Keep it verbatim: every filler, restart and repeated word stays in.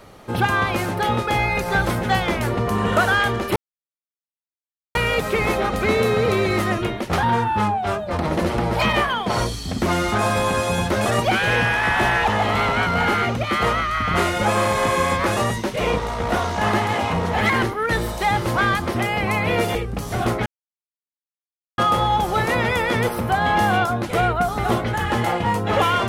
Trying to make a stand, but I'm taking a beating. Yeah! Yeah! Yeah! Every step I take always stumble.